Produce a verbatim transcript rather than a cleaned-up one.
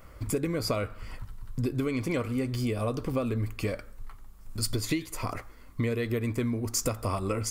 Det är mer så här, det, det var ingenting jag reagerade på väldigt mycket specifikt här. Men jag reagerade inte emot detta heller.